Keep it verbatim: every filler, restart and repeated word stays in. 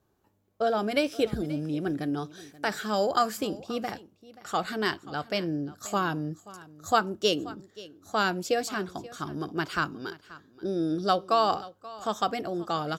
เออเราไม่ได้คิดถึงมุมนี้เหมือนกันเนาะแต่เขาเอาสิ่งที่แบบเขาถนัดแล้วเป็นความความเก่งความเชี่ยวชาญของเขามามาทำอ่ะอืมแล้วก็พอเขาเป็นองค์กรแล้ว